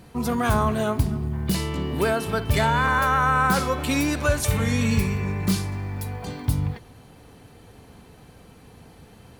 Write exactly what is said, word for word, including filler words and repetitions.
Around him, wills, but God will keep us free.